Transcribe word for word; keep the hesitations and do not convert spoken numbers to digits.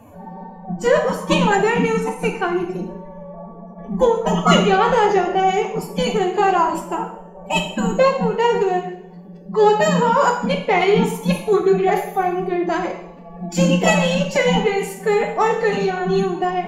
जब उसकी मदर ने उसे सिखाई थी। कोमल को याद आ जाता है उसके घर का रास्ता, एक टूटा फूटा घर। गौतम वहाँ अपने पेरेंट्स की फोटोग्राफ फाइंड करता है, जिनका नेम चाहे वेस्कर और कल्याणी होता है।